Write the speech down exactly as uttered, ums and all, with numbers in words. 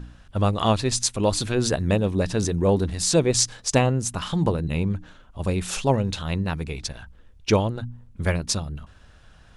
Among artists, philosophers, and men of letters enrolled in his service stands the humbler name of a Florentine navigator, John Verrazzano.